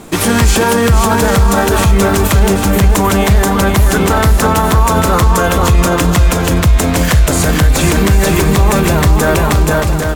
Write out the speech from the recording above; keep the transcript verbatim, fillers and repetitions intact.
میتونی شبیه آدم باشی، میکنی مثل من تو رو آدم باشی، اصلا نجیب میگه بالم درم درم